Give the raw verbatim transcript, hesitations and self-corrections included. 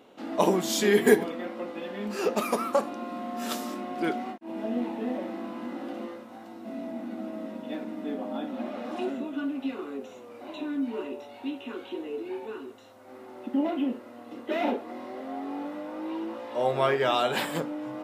Oh shit. Dude. four hundred yards. Turn right. Recalculating route. two hundred. Go! Oh my god.